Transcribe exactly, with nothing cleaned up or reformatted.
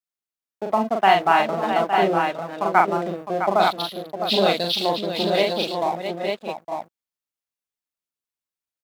กูต้องสแตนด์บายตรงนั้นแล้วคือพอกลับมาถึงกูก็แบบเหนื่อยจนสลบกูไม่ได้เทคของไม่ได้เทคของ